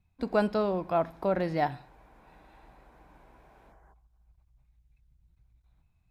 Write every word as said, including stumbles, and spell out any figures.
¿Tú cuánto cor- corres ya?